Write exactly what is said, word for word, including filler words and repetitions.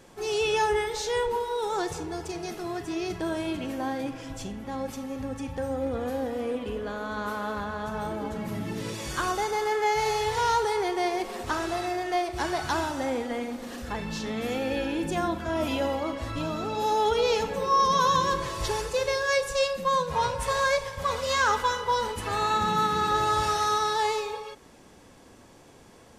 你要认识我，请到千年突击队里来，请到千年突击队里来。啊嘞嘞嘞嘞，啊嘞嘞嘞，啊嘞嘞嘞，啊嘞啊嘞嘞，看谁叫开有有一花，纯洁的爱情放光彩，放呀放光彩。